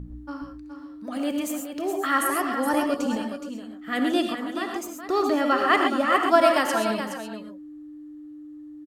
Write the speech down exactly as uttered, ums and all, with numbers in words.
मैले त्यस्तो आशा गरेको थिइनँ। हामीले घरमा त्यस्तो व्यवहार याद गरेका छैनौँ।